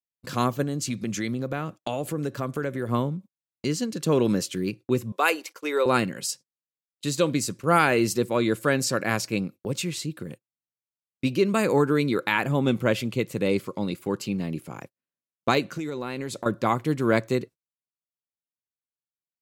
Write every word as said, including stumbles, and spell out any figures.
confidence you've been dreaming about, all from the comfort of your home, isn't a total mystery with Byte clear aligners. Just don't be surprised if all your friends start asking, what's your secret? Begin by ordering your at-home impression kit today for only fourteen ninety-five dollars. Byte clear aligners are doctor-directed